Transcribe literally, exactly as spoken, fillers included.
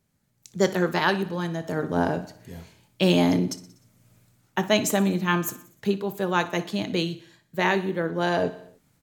that they're valuable and that they're loved. Yeah. And I think so many times people feel like they can't be valued or loved